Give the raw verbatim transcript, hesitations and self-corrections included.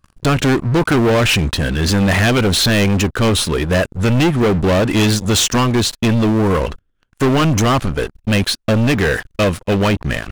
Doctor Booker Washington is in the habit of saying jocosely that the Negro blood is the strongest in the world, for one drop of it makes a nigger of a white man.